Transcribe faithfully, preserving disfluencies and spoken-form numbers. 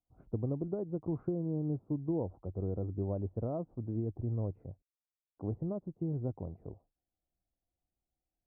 чтобы наблюдать за крушениями судов, которые разбивались раз в две-три ночи. К восемнадцати закончил.